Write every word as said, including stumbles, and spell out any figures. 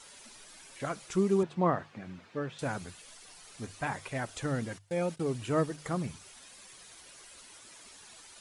shot true to its mark, and the first savage, with back half turned, had failed to observe it coming.